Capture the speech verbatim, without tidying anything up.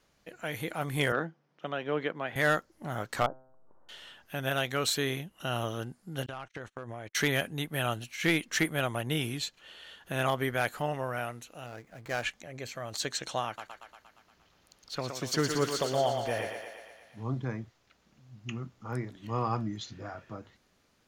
I, I'm here, then I go get my hair uh, cut, and then I go see uh, the, the doctor for my treatment on the treat, treatment on my knees, and then I'll be back home around, uh, I guess, I guess around six o'clock. So it's, it's, it's, it's a long day. Long day. I, well, I'm used to that, but